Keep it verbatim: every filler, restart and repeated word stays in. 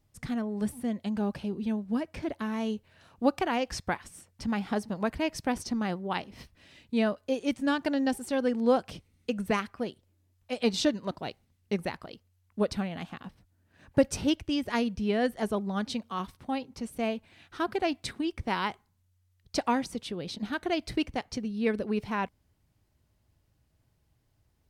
kind of listen and go, okay, you know, what could I, what could I express to my husband? What could I express to my wife? You know, it, it's not going to necessarily look exactly, it, it shouldn't look like exactly what Tony and I have, but take these ideas as a launching off point to say, how could I tweak that to our situation? How could I tweak that to the year that we've had?